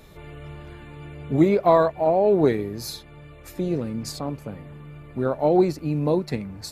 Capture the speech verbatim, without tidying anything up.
We are always feeling something. We are always emoting